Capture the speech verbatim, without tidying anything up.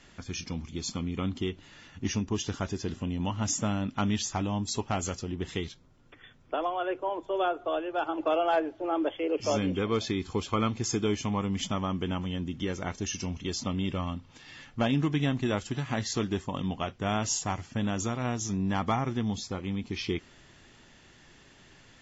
ارتش جمهوری اسلامی ایران که ایشون پشت خط تلفنی ما هستن. امیر سلام، صبح حضرت عالی بخیر. سلام علیکم، صبح حضرت عالی و همکاران عزیزتون هم بخیر و شادی. زنده باشید. خوشحالم که صدای شما رو میشنوم به نمایندگی از ارتش جمهوری اسلامی ایران. و این رو بگم که در طول هشت سال دفاع مقدس صرف نظر از نبرد مستقیمی که شکل